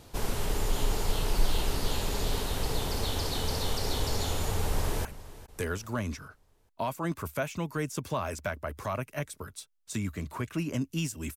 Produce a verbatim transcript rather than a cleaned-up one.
There's Grainger, offering professional-grade supplies backed by product experts so you can quickly and easily